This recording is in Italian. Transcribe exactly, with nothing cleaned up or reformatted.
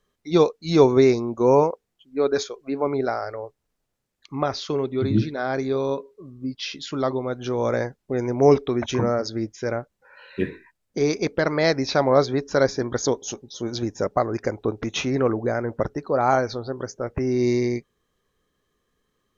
Io, io vengo, io adesso vivo a Milano, ma sono di Mhm. originario vici- sul Lago Maggiore, quindi molto vicino alla Svizzera. Sì. E, e per me, diciamo, la Svizzera è sempre, su, su- su Svizzera, parlo di Canton Ticino, Lugano in particolare, sono sempre stati